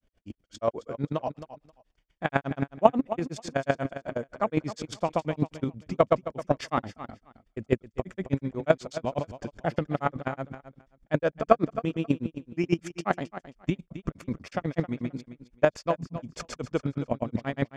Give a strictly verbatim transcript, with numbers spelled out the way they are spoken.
So not, not, not. Um, one is uh, companies starting to decouple people from China. It, it, it, in the U S, there's a lot of discussion about that, and that doesn't mean leave China. Deep from China means that's not dependent on China.